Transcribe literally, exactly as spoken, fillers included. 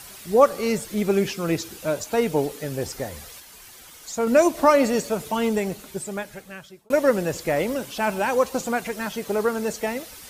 What is evolutionarily st uh, stable in this game? So no prizes for finding the symmetric Nash equilibrium in this game. Shout it out. What's the symmetric Nash equilibrium in this game?